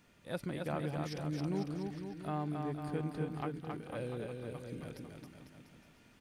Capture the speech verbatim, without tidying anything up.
Erstmal egal, wir haben Stand genug. Ähm, wir könnten aktuell